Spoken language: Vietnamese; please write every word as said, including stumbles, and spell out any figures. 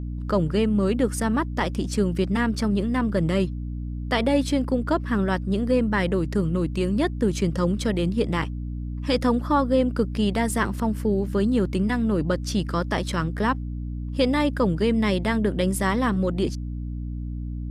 cổng game mới được ra mắt tại thị trường Việt Nam trong những năm gần đây. Tại đây chuyên cung cấp hàng loạt những game bài đổi thưởng nổi tiếng nhất từ truyền thống cho đến hiện đại. Hệ thống kho game cực kỳ đa dạng phong phú với nhiều tính năng nổi bật chỉ có tại Choáng Club. Hiện nay cổng game này đang được đánh giá là một địa